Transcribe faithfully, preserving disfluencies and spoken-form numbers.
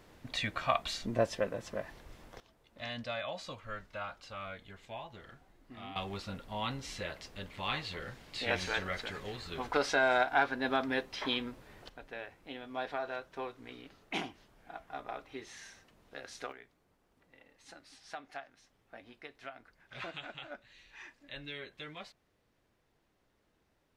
two cups. That's right, that's right. And I also heard that uh, your father uh, was an on-set advisor to right, director right. Ozu. Of course, uh, I've never met him, but uh, anyway, my father told me about his uh, story uh, some, sometimes when he gets drunk. And there, there must